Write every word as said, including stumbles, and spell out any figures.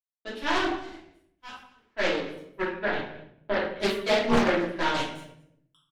The child has to praise for strength, but his dead mother's not.